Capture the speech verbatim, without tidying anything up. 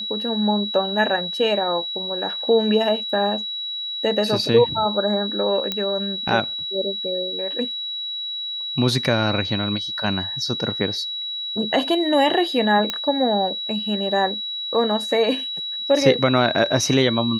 escuchas un montón la ranchera o como las cumbias estas de Sí, Peso sí. Pluma, por ejemplo, yo, yo Ah, quiero que ver. música regional mexicana, ¿eso te refieres? Es que no es regional como en general, o no sé, Sí, porque bueno, a- a- así le llamamos